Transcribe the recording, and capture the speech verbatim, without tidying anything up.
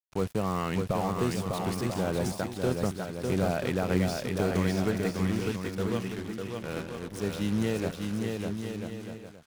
pourrait faire un, une parenthèse sur ce que c'est que la, la start-up et la, et la réussite dans les nouvelles technologies. Euh, Xavier Niel,